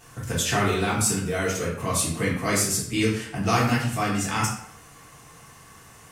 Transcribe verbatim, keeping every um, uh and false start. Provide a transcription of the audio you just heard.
That's Charlie Lamson of the Irish Red Cross Ukraine Crisis Appeal, and Live ninety-five is asked